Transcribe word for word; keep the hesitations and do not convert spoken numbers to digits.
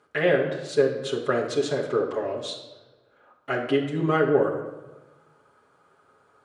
"And," said Sir Francis after a pause, "I give you my word."